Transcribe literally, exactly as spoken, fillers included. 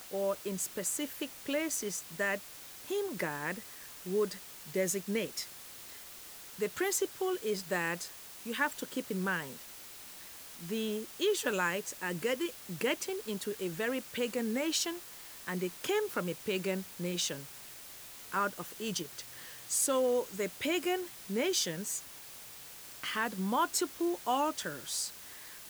or in specific places that him, God, would designate. The principle is that you have to keep in mind the Israelites are getting, getting into a very pagan nation, and they came from a pagan nation out of Egypt. So the pagan nations had multiple altars